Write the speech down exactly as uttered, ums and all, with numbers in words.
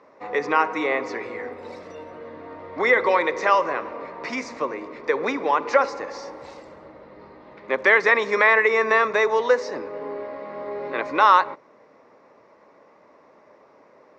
is not the answer here. We are going to tell them, peacefully, that we want justice. And if there's any humanity in them, they will listen. And if not,